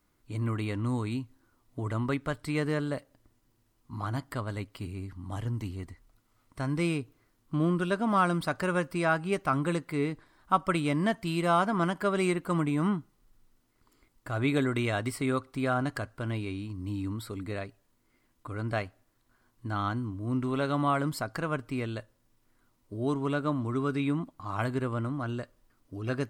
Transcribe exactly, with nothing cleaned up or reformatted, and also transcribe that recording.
என்னுடைய நோய் உடம்பை பற்றியது அல்ல, மனக்கவலைக்கு மருந்து ஏது? தந்தையே, மூன்றுலகம் ஆளும் சக்கரவர்த்தி ஆகிய தங்களுக்கு அப்படி என்ன தீராத மனக்கவலை இருக்க முடியும்? கவிகளுடைய அதிசயோக்தியான கற்பனையை நீயும் சொல்கிறாய். குழந்தாய், நான் மூன்று உலகம் ஆளும் சக்கரவர்த்தி அல்ல, ஓர் உலகம் முழுவதையும் ஆளுகிறவனும் அல்ல. உலகத்தில்